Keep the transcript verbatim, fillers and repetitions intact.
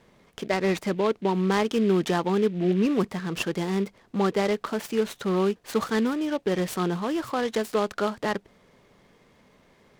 که در ارتباط با مرگ نوجوان بومی متهم شده‌اند، مادر کاسیوس تروی سخنانی را به رسانه‌های خارج از دادگاه در